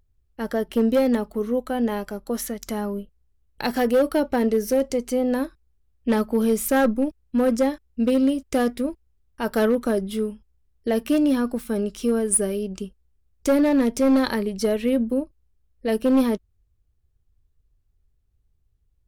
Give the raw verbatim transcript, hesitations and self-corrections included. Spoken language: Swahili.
akakimbia na kuruka na akakosa tawi. Akageuka pande zote tena na kuhesabu moja, mbili, tatu, akaruka juu, lakini hakufanikiwa zaidi. Tena na tena alijaribu, lakini